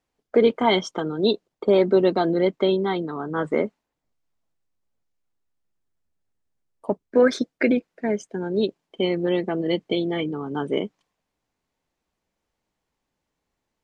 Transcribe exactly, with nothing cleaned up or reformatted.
ひっくり返したのにテーブルが濡れていないのはなぜ？コップをひっくり返したのにテーブルが濡れていないのはなぜ？